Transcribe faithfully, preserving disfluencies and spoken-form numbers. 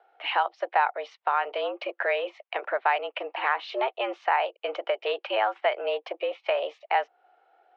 helps about responding to grief and providing compassionate insight into the details that need to be faced as